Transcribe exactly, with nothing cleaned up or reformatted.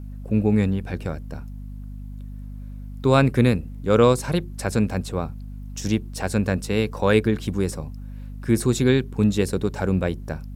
공공연히 밝혀왔다. 또한 그는 여러 사립자선단체와 주립자선단체에 거액을 기부해서 그 소식을 본지에서도 다룬 바 있다.